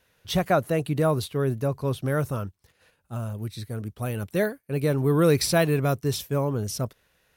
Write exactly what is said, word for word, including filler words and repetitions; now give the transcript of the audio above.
check out Thank You Del, the story of the Del Close Marathon, uh, which is going to be playing up there. And again, we're really excited about this film, and it's something